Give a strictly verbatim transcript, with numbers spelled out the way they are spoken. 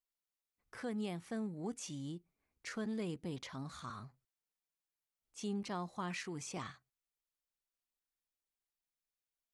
客念分无极，春泪背成行。今朝花树下，